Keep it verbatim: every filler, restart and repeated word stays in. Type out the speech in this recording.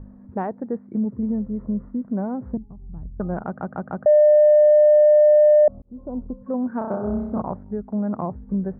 Pleite des Immobilienriesen Signa sind auch weitere Ak- Ak- Ak- Diese Entwicklung hat nicht nur Auswirkungen auf Investitionen.